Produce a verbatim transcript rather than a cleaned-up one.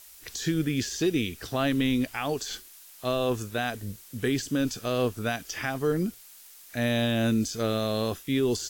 to the city, climbing out of that basement of that tavern, and uh, feels